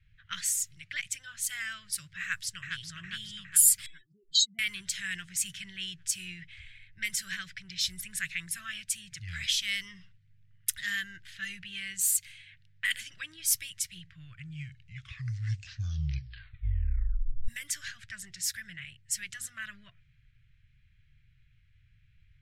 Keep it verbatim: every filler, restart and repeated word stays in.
us neglecting ourselves or perhaps not perhaps meeting our perhaps needs, which then in turn obviously can lead to mental health conditions, things like anxiety, depression, yeah. um, phobias. And I think when you speak to people and you, you kind of look around, mental health doesn't discriminate, so it doesn't matter what